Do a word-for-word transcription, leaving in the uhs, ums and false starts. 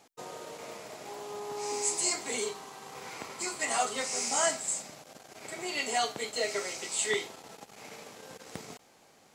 Stimpy, you've been out here for months. Come in and help me decorate the tree.